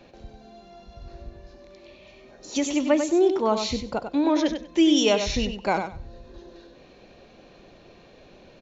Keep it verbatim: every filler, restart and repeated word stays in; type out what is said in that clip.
Если возникла ошибка, может ты ошибка.